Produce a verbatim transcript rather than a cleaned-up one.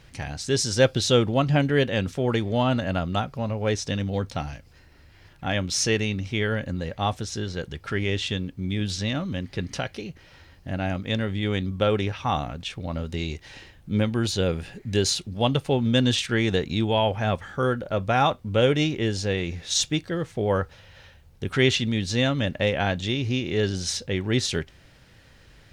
This is episode one hundred forty-one, and I'm not going to waste any more time. I am sitting here in the offices at the Creation Museum in Kentucky, and I am interviewing Bodie Hodge, one of the members of this wonderful ministry that you all have heard about. Bodie is a speaker for the Creation Museum and A I G. He is a researcher.